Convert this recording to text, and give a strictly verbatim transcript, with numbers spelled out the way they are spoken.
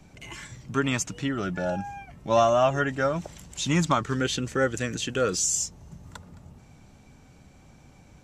Brittany has to pee really bad. Will I allow her to go? She needs my permission for everything that she does.